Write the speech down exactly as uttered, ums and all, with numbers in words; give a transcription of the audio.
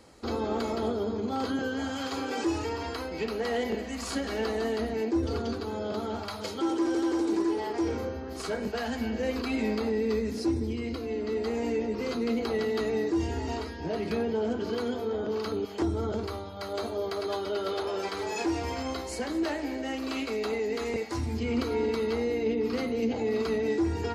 Günlerdir sen ağlarım, sen benden gitsin gideni, her gün ardından ağlarım. Sen benden gitsin gideni,